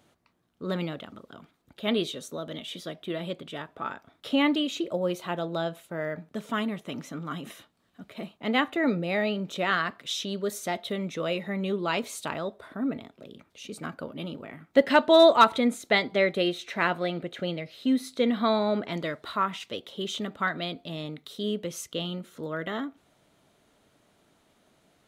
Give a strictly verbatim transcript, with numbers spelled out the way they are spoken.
Let me know down below. Candy's just loving it. She's like, dude, I hit the jackpot. Candy, she always had a love for the finer things in life. Okay. And after marrying Jack, she was set to enjoy her new lifestyle permanently. She's not going anywhere. The couple often spent their days traveling between their Houston home and their posh vacation apartment in Key Biscayne, Florida.